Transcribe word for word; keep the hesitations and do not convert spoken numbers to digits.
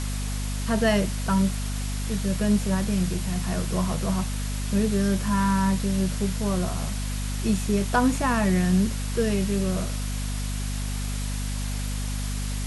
他在当就是跟其他电影比起来他有多好多好，我就觉得他就是突破了一些当下人对这个